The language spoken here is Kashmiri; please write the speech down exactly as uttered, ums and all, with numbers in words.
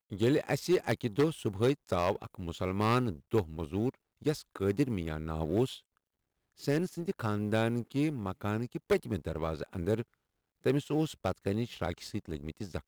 ییٚلہِ اسہِ اکہِ دۄہ صبحٲے ژاو اکھ مُسلمان دۄہ موٚزوٗر یس قٲدر میاں ناو اوس سین سٕنٛدِ خاندان کہِ مکانہٕ کہِ پٔتمہِ دروازٕ اندر تٔمِس اوس پٔتۍ کِنۍ شراکہِ سۭتۍ لٔگمٕتۍ زخم۔